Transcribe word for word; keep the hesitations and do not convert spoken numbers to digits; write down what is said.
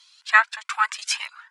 Chapter twenty-two.